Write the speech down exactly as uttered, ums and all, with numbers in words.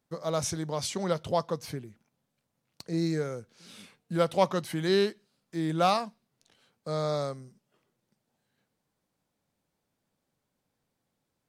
à la célébration, il a trois côtes fêlées. Et euh, il a trois côtes fêlées. Et là, euh,